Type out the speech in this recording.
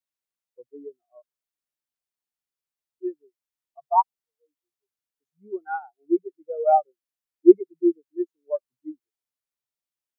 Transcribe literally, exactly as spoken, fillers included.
for being a giving, a box of believers. It's you and I. When we get to go out and we get to do this mission work for Jesus.